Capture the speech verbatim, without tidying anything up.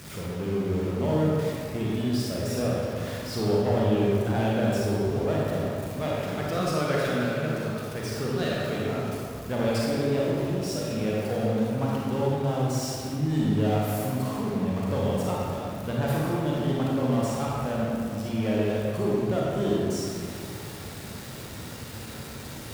från Luleå norr till Ystad i söder, så har ju det här väldigt stor påverkan. McDonalds har verkligen faktiskt kunnat hjälpa innan. Det var jag skulle vilja upplysa er om McDonalds nya funktion i McDonalds-appen. Den här funktionen i McDonalds-appen ger goda deals